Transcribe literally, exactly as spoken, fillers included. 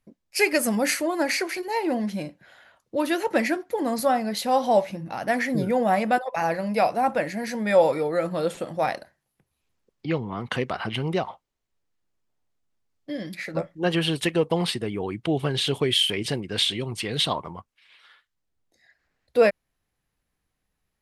这个怎么说呢？是不是耐用品？我觉得它本身不能算一个消耗品吧，但是你是用完一般都把它扔掉，但它本身是没有有任何的损坏的。用完可以把它扔掉。嗯，是的。那那就是这个东西的有一部分是会随着你的使用减少的吗？对。